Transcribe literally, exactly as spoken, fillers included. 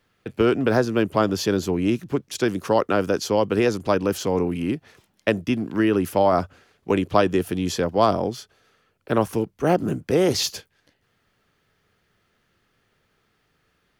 at Burton, but hasn't been playing the centres all year. You could put Stephen Crichton over that side, but he hasn't played left side all year and didn't really fire when he played there for New South Wales. And I thought, Bradman best.